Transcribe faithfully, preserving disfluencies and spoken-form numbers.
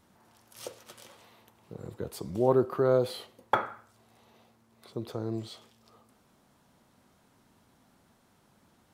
I've got some watercress. Sometimes